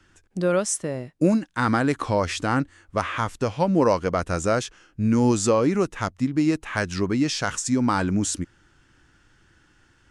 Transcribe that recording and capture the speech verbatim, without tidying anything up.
درسته. اون عمل کاشتن و هفته ها مراقبت ازش نوزایی رو تبدیل به یه تجربه شخصی و ملموس می